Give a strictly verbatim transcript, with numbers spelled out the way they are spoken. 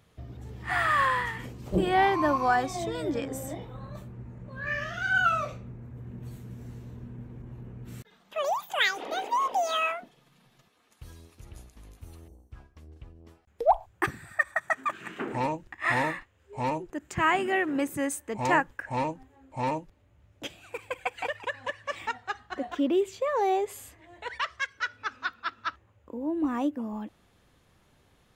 Here the voice changes. Huh? Huh? Huh? The tiger misses the huh? duck. Huh? Huh? The kitty's jealous. Oh my god.